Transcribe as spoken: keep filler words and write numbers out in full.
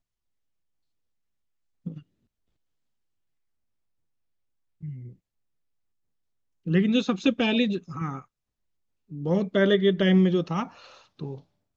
हम्म। लेकिन जो सबसे पहली ज- हाँ, बहुत पहले के टाइम में जो था, तो